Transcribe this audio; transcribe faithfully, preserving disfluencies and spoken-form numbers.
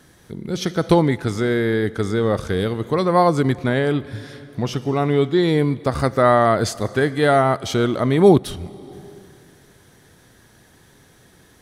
נשק אטומי כזה, כזה או אחר, וכל הדבר הזה מתנהל, כמו שכולנו יודעים, תחת האסטרטגיה של עמימות.